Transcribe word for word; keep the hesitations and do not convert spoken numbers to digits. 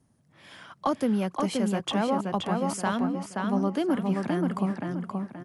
O tym, jak to się zaczęło, opowie sam Володимир Віхренко.